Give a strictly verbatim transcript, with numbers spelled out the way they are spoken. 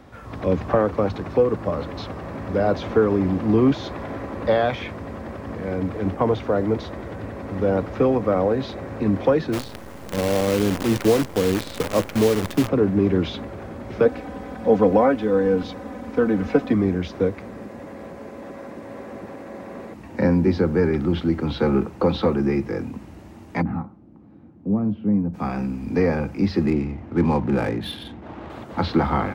of pyroclastic flow deposits. That's fairly loose ash and, and pumice fragments that fill the valleys in places, uh, in at least one place, up to more than two hundred meters thick, over large areas thirty to fifty meters thick. And these are very loosely consol consolidated. And once rained upon, they are easily remobilized as lahar.